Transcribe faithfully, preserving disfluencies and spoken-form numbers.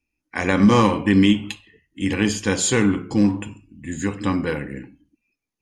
À la mort d'Emich, il resta seul comte du Wurtemberg.